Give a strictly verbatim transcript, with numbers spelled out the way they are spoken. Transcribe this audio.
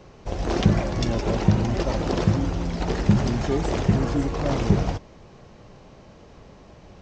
Não sei se